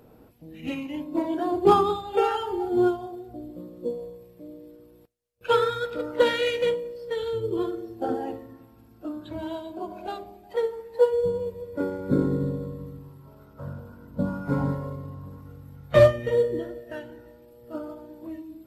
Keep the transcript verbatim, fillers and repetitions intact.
Ain't gonna walk alone, contemplating suicide from twelve o'clock to two. Thinking about going